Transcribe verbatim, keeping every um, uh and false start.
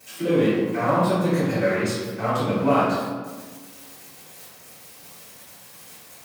fluid out of the capillaries, out of the blood.